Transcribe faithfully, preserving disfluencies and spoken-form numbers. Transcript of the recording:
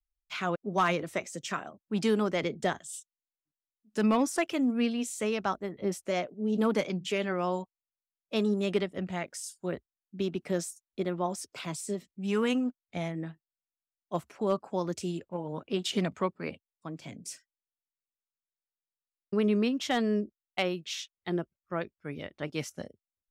how, why it affects the child. We do know that it does. The most I can really say about it is that we know that in general, any negative impacts would be because it involves passive viewing and of poor quality or age inappropriate content. When you mention age inappropriate, I guess that